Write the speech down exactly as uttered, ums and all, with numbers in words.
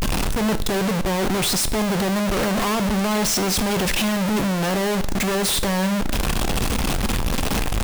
From the cable board were suspended a number of odd devices made of can-beaten metal, drill stone,